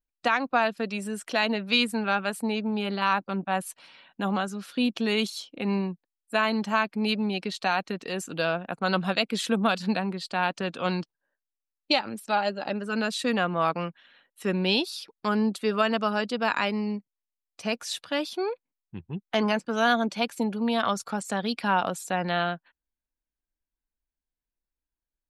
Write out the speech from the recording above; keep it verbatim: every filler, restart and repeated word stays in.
dankbar für dieses kleine Wesen war, was neben mir lag und was nochmal so friedlich in seinen Tag neben mir gestartet ist oder erstmal nochmal weggeschlummert und dann gestartet. Und ja, es war also ein besonders schöner Morgen für mich. Und wir wollen aber heute über einen Text sprechen, mhm. einen ganz besonderen Text, den du mir aus Costa Rica, aus deiner